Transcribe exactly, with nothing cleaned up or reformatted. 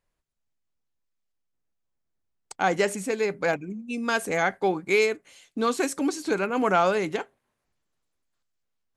A ella sí se le arrima, se deja coger. No sé, es como si estuviera enamorado de ella.